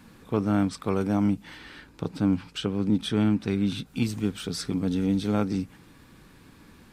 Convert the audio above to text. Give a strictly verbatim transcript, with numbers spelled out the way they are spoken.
Składałem z kolegami, potem przewodniczyłem tej izbie przez chyba dziewięć lat i